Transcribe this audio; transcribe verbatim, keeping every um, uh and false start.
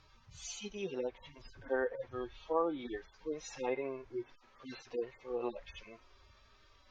City elections occur every four years, coinciding with the presidential election.